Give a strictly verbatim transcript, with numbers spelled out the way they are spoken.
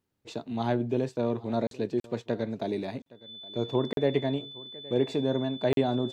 महाविद्यालय स्तरावर होणार असल्याचे स्पष्ट करण्यात आलेले आहे. तर थोडक्यात त्या ठिकाणी परीक्षे दरम्यान काही अनुचित